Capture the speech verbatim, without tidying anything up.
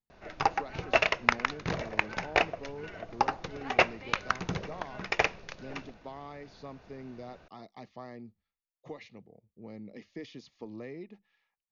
precious moment when on the boat directly when they get back to dock, then to buy something that I, I find questionable. When a fish is filleted,